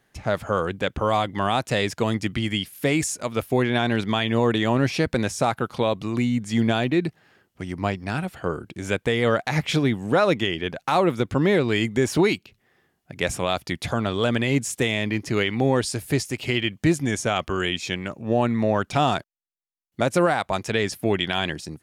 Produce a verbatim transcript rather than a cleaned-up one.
have heard that Parag Marathe is going to be the face of the 49ers minority ownership in the soccer club Leeds United. What you might not have heard is that they are actually relegated out of the Premier League this week. I guess I'll have to turn a lemonade stand into a more sophisticated business operation one more time. That's a wrap on today's 49ers Info.